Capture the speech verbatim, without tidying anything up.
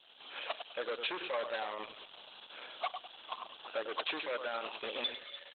If I go too far down, if I go too far down,